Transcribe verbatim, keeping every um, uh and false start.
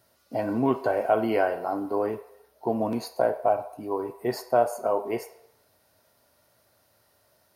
En multaj aliaj landoj komunistaj partioj estas aŭ estis.